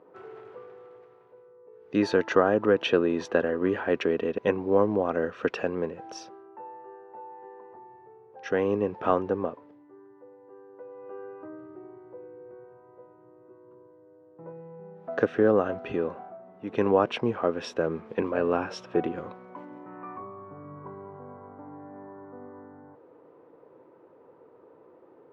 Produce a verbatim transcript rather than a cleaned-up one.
These are dried red chilies that I rehydrated in warm water for ten minutes. Drain and pound them up. Kaffir lime peel. You can watch me harvest them in my last video.